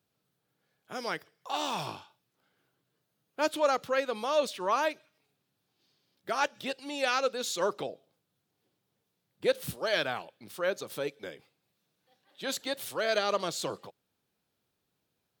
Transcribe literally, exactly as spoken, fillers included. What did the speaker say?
I'm like, oh, that's what I pray the most, right? God, get me out of this circle. Get Fred out. And Fred's a fake name. Just get Fred out of my circle.